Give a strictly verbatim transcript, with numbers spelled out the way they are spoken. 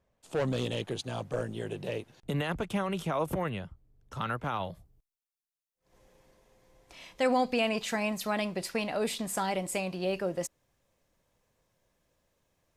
Four million acres now burned year to date. In Napa County, California, Connor Powell. There won't be any trains running between Oceanside and San Diego this